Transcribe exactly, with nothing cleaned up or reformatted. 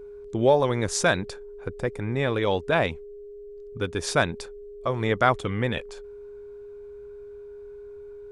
The wallowing ascent had taken nearly all day, the descent only about a minute.